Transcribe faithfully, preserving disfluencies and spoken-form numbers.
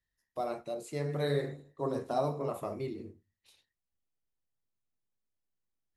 para estar siempre conectado con la familia.